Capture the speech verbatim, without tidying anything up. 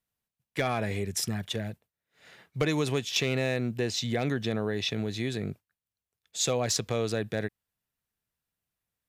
God, I hated Snapchat. But it was what Shayna and this younger generation was using. So I suppose I'd better